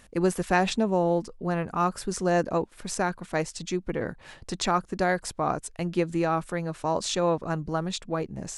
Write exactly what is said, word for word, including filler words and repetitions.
It was the fashion of old, when an ox was led out for sacrifice to Jupiter, to chalk the dark spots and give the offering a false show of unblemished whiteness.